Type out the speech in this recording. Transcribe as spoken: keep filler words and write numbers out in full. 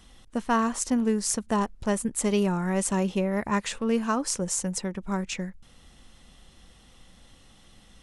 The fast and loose of that pleasant city are, as I hear, actually houseless since her departure.